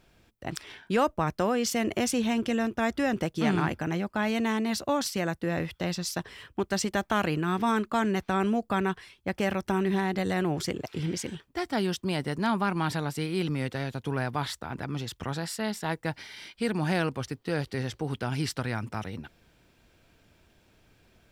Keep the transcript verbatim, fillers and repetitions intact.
jopa toisen esihenkilön tai työntekijän mm. aikana, joka ei enää edes ole siellä työyhteisössä, mutta sitä tarinaa vaan kannetaan mukana ja kerrotaan yhä edelleen uusille ihmisille. Tätä just mietin, että nämä on varmaan sellaisia ilmiöitä, joita tulee vastaan tämmöisissä prosesseissa, että hirmu helposti työyhteisössä puhutaan historian tarina.